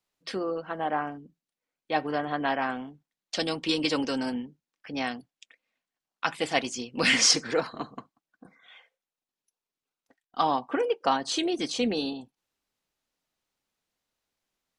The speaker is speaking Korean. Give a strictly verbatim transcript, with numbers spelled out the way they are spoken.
투 하나랑 야구단 하나랑 전용 비행기 정도는 그냥 액세서리지 뭐 이런 식으로. 어, 그러니까 취미지 취미.